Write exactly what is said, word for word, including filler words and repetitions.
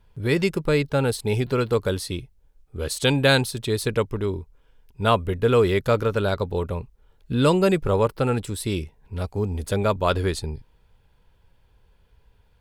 వేదికపై తన స్నేహితులతో కలిసి వెస్టర్న్ డాన్స్ చేసేటప్పుడు నా బిడ్డలో ఏకాగ్రత లేకపోవడం, లొంగని ప్రవర్తనను చూసి నాకు నిజంగా బాధవేసింది.